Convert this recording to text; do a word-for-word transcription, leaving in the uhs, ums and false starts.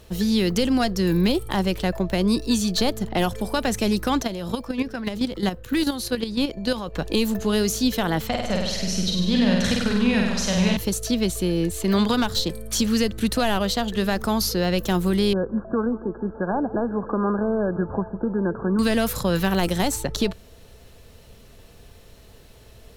vit dès le mois de mai avec la compagnie EasyJet. Alors pourquoi ? Parce qu'Alicante, elle est reconnue comme la ville la plus ensoleillée d'Europe. Et vous pourrez aussi y faire la fête, puisque c'est une ville très connue pour ses ruelles festives et ses, ses nombreux marchés. Si vous êtes plutôt à la recherche de vacances avec un volet historique et culturel, là je vous recommanderais de profiter de notre nouvelle offre vers la Grèce, qui est